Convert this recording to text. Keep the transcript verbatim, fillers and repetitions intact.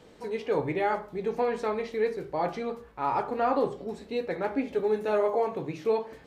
Dnešného videa. My dúfam, že sa vám dnešný recept páčil a ako náhodou skúsite, tak napíšte do komentárov, ako vám to vyšlo.